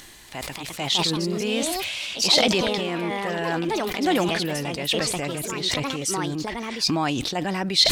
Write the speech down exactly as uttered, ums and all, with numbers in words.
tehát aki festőművész, és egyébként egy nagyon különleges beszélgetésre készülünk ma itt, legalábbis